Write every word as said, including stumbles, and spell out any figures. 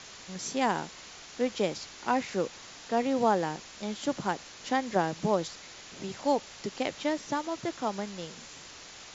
Sia, Burgess, Ashok, Ghariwala, and Subhat Chandra Bose. We hope to capture some of the common names.